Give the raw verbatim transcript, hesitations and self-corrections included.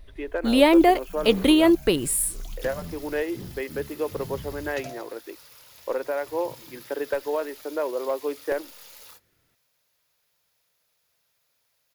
Leander Adrian Pace. Erabakigunei behin betiko proposamena egin aurretik. Horretarako, giltzarritako bat izan da udal bakoitzean